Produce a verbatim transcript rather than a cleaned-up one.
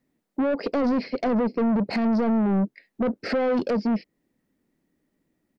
Walk as if everything depends on you, but pray as if